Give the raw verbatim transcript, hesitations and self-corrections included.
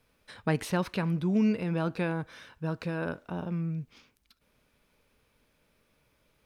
wat ik zelf kan doen en welke, welke um,